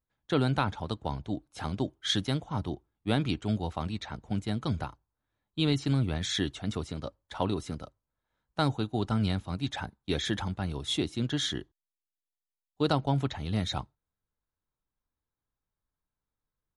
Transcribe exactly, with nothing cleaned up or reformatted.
这轮大潮的广度、强度、时间跨度远比中国房地产空间更大，因为新能源是全球性的、潮流性的。但回顾当年房地产也时常伴有血腥之时。回到光伏产业链上，